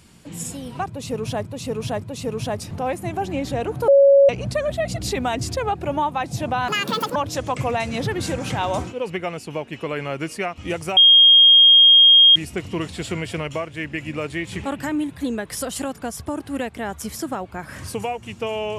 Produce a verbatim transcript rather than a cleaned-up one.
Warto się ruszać, to się ruszać, to się ruszać. To jest najważniejsze. Ruch to i czegoś trzeba się trzymać. Trzeba promować, trzeba młodsze pokolenie, żeby się ruszało. Rozbiegane Suwałki, kolejna edycja. Jak za listy, których cieszymy się najbardziej, biegi dla dzieci. Kamil Klimek z Ośrodka Sportu i Rekreacji w Suwałkach. Suwałki to